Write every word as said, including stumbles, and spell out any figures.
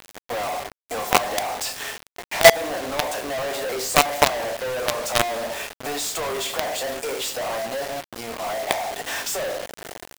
Well, you'll find out. Having not narrated a sci-fi in a very long time, this story scratched an itch that I never knew I had. So,